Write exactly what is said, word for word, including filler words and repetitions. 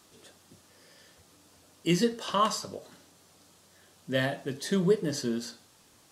Is it possible that the two witnesses